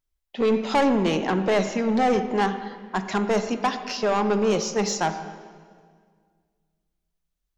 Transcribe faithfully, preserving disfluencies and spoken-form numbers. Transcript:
Dwi'n poeni am beth i'w wneud na ac am beth i bacio am y mis nesaf.